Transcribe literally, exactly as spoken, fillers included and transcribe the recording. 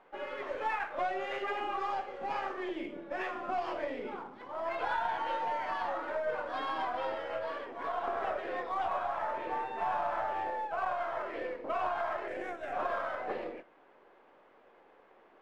But it is not Barbie and Bobby!